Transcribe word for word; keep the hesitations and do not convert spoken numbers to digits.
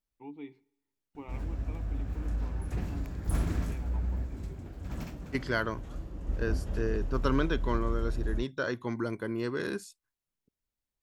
¿Cómo se dice? Por algo está la película y por algo está tan taquillera, ¿no? Por así decirlo. Sí, claro. Este, totalmente con lo de la Sirenita y con Blancanieves.